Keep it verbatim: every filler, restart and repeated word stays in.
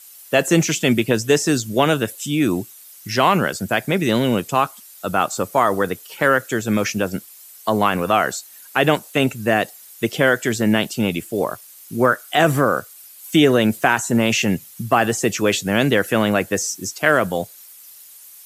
That's interesting because this is one of the few genres, in fact, maybe the only one we've talked about so far, where the character's emotion doesn't align with ours. I don't think that the characters in nineteen eighty-four were ever feeling fascination by the situation they're in. They're feeling like this is terrible.